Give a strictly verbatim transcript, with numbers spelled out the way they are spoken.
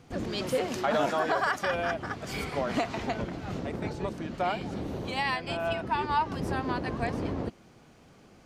Me too. I don't know yet, but uh, of course. Hey, thanks a lot for your time. Yeah, and, and if uh, you come up with some other questions.